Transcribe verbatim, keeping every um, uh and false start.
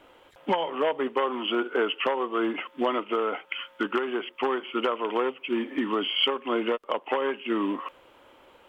Well, Robbie Burns is probably one of the, the greatest poets that ever lived. He, he was certainly a poet who